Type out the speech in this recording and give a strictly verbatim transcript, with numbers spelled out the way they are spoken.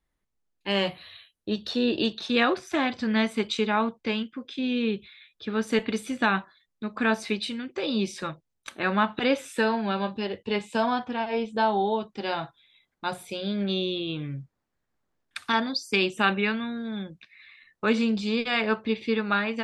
É, e que, e que é o certo, né? Você tirar o tempo que, que você precisar. No CrossFit não tem isso. É uma pressão, é uma pre- pressão atrás da outra, assim, e... Ah, não sei, sabe? Eu não... Hoje em dia eu prefiro mais